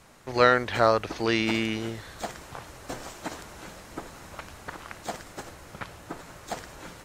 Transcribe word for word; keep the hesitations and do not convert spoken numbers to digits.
learned how to flee.